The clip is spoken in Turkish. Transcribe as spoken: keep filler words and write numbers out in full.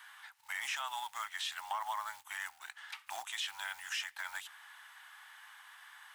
İç Anadolu bölgesinin, Marmara'nın doğu kesimlerinin yükseklerindeki